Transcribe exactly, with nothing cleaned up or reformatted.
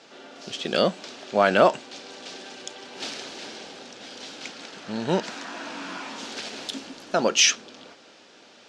Just, you know, why not? Mm-hmm. How much?